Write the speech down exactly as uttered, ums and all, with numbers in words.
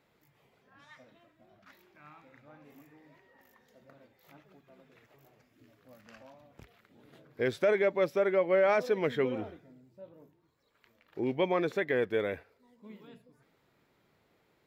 سترګه په سترګه غوی آسه مشهور اوبه باندې څه کوي تیری